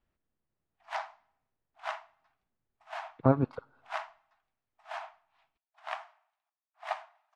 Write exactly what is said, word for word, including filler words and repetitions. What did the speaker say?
Tabii tabii.